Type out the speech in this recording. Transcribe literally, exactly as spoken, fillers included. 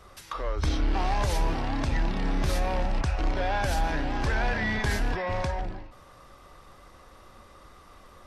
Cause I want you to know that I'm ready to go.